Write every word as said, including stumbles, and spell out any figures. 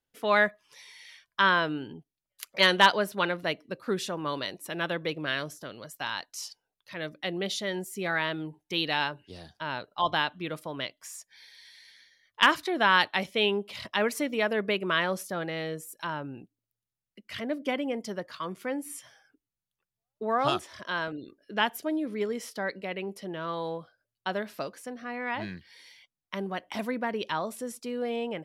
for. Um, and that was one of like the crucial moments. Another big milestone was that kind of admissions, C R M, data, yeah. uh, all that beautiful mix. After that, I think I would say the other big milestone is um, kind of getting into the conference world. Huh. Um, that's when you really start getting to know other folks in higher ed mm. and what everybody else is doing and